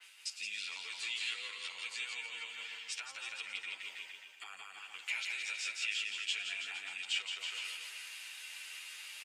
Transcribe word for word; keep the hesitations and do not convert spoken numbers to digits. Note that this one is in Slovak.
Z tých z hovedzích, z hovedzieho lovu, stále je to mydlo. Áno, áno, každé je zase tiež určené na niečo.